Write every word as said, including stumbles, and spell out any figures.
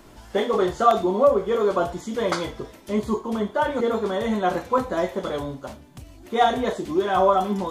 Tengo pensado algo nuevo y quiero que participen en esto. En sus comentarios quiero que me dejen la respuesta a esta pregunta. ¿Qué harías si tuvieras ahora mismo